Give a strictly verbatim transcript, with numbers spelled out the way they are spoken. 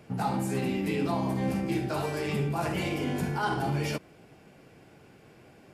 Танцы, вино и тоны парней, она пришла.